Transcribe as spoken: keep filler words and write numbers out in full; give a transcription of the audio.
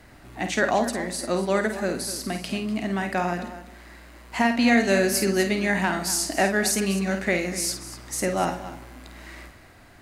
At your altars, O Lord of hosts, my King and my God. Happy are those who live in your house, ever singing your praise. Selah.